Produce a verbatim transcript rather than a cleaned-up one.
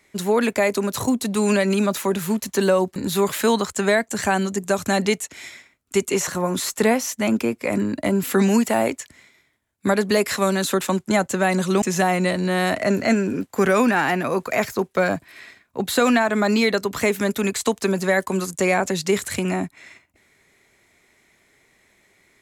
verantwoordelijkheid om het goed te doen en niemand voor de voeten te lopen, zorgvuldig te werk te gaan, dat ik dacht, nou, dit, dit is gewoon stress, denk ik, en, en vermoeidheid. Maar dat bleek gewoon een soort van ja, te weinig long te zijn en, uh, en, en corona. En ook echt op, uh, op zo'n nare manier dat op een gegeven moment toen ik stopte met werken omdat de theaters dicht gingen,